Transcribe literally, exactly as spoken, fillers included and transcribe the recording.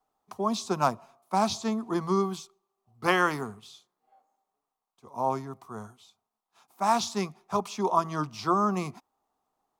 points tonight. Fasting removes barriers to all your prayers. Fasting helps you on your journey